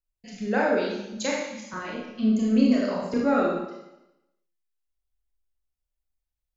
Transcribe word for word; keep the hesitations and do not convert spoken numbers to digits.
Lorry junkified in the middle of the road.